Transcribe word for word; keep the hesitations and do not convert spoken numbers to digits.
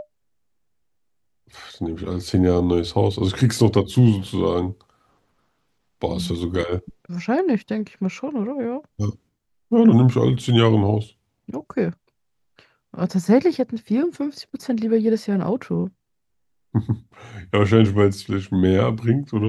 Dann nehme ich alle zehn Jahre ein neues Haus. Also ich krieg's noch dazu sozusagen. Boah, ist ja so geil. Wahrscheinlich, denke ich mal schon, oder? Ja. Ja, ja, dann nehme ich alle zehn Jahre ein Haus. Okay. Aber tatsächlich hätten vierundfünfzig Prozent lieber jedes Jahr ein Auto. Ja, wahrscheinlich, weil es vielleicht mehr bringt, oder?